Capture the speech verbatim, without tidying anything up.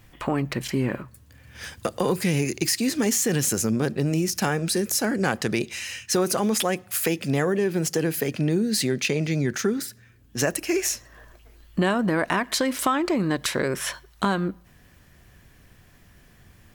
point of view. Okay, excuse my cynicism, but in these times, it's hard not to be. So it's almost like fake narrative instead of fake news? You're changing your truth? Is that the case? No, they're actually finding the truth. Um,